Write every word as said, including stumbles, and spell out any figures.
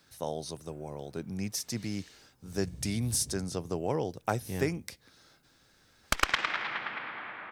Thals of the world. It needs to be the Deanstons of the world. I yeah. think